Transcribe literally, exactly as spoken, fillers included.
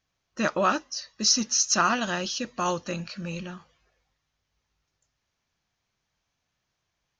Der Ort besitzt zahlreiche Baudenkmäler.